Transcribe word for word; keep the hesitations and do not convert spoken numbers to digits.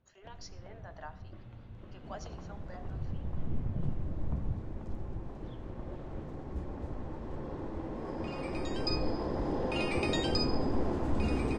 sofrir un accident de tràfic que quasi li feu perdre el fill.